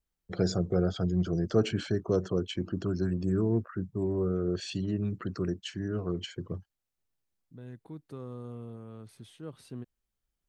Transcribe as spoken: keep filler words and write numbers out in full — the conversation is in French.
Après, c'est un peu à la fin d'une journée. Toi, tu fais quoi, toi? Tu es plutôt jeux vidéo, plutôt euh, film, plutôt lecture, euh, tu fais quoi? Ben écoute, euh, c'est sûr,